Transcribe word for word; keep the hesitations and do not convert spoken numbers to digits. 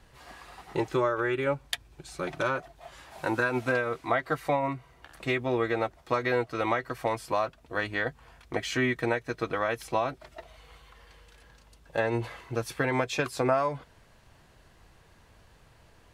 into our radio, just like that. And then the microphone cable, we're gonna plug it into the microphone slot right here. Make sure you connect it to the right slot. And that's pretty much it. So now